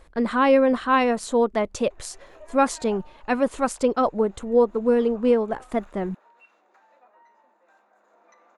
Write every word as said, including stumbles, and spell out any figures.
and higher and higher soared their tips, thrusting, ever thrusting upward toward the whirling wheel that fed them.